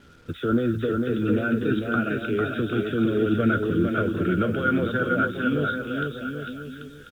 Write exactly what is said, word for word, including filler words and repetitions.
Determinantes para que estos hechos no vuelvan a ocurrir. No podemos ser reactivos.